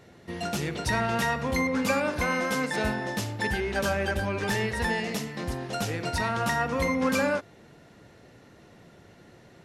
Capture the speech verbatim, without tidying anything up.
Im Tabula Rasa geht jeder bei der Polonaise mit. Im Tabula